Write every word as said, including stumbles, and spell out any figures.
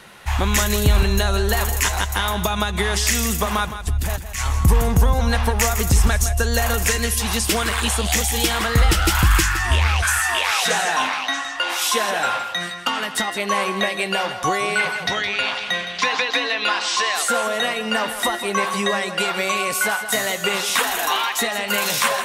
My money on another level. I, I don't buy my girl shoes, buy my pet. Vroom, vroom, that Ferrari just matches the letters. And if she just wanna eat some pussy, I'ma let her. Yikes, yikes. Shut up, shut up. All that talking ain't making no bread. Feeling myself. So it ain't no fucking if you ain't giving in. Stop, tell that bitch, shut up. Tell that nigga,